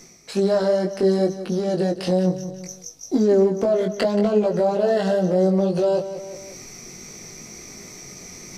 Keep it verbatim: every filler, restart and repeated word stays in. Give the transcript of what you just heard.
किया है कि ये देखें ये ऊपर कैंडल लगा रहे हैं भाई मर्दात।